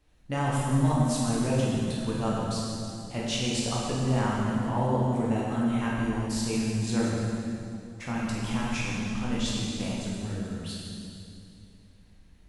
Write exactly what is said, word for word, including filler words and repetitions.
Now for months my regiment, with others, had chased up and down and all over that unhappy old state of Missouri, trying to capture and punish these bands of murderers.